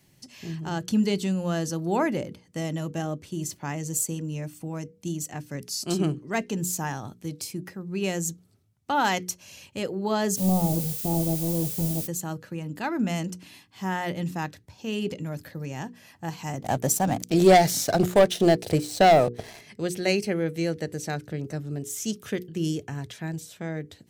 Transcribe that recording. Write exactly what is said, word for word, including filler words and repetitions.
Mm-hmm. Uh, Kim Dae-jung was awarded the Nobel Peace Prize the same year for these efforts to mm-hmm. reconcile the two Koreas. But it was the South Korean government had, in fact, paid North Korea ahead of the summit. Yes, unfortunately so. It was later revealed that the South Korean government secretly uh, transferred